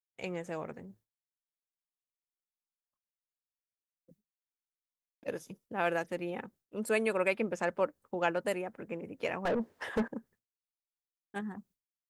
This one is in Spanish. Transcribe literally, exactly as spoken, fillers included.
en ese orden. Pero sí, la verdad sería un sueño. Creo que hay que empezar por jugar lotería porque ni siquiera juego. Ajá.